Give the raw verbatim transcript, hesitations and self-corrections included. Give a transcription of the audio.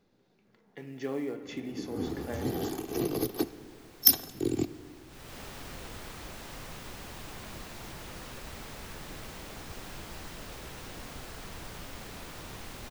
Enjoy your chili sauce, Claire.